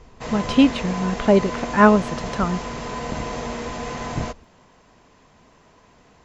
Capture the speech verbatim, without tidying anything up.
My teacher and I played it for hours at a time.